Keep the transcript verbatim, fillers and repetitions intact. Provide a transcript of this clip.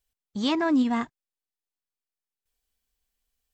家の庭。